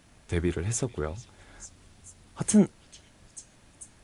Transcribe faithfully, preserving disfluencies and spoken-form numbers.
데뷔를 했었고요. 하여튼